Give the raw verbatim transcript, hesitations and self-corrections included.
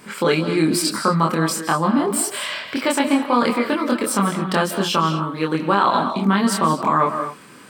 used her mother's elements, because I think, well, if you're going to look at someone who does the genre really well, you might as well borrow